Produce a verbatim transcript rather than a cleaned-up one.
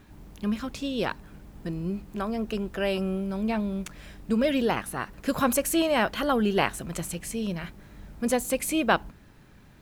ยังไม่เข้าที่อ่ะเหมือนน้องยังเกรงๆน้องยังดูไม่รีแลกซ์อ่ะคือความเซ็กซี่เนี่ยถ้าเรารีแลกซ์มันจะเซ็กซี่นะมันจะเซ็กซี่แบบ